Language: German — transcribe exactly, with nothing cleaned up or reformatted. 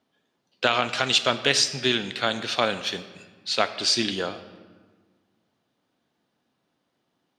Daran kann ich beim besten Willen keinen Gefallen finden, sagte Silja.